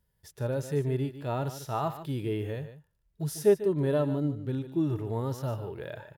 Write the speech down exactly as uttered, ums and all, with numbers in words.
इस तरह से मेरी कार साफ़ की गई है, उससे तो मेरा मन बिलकुल रुआँसा हो गया है।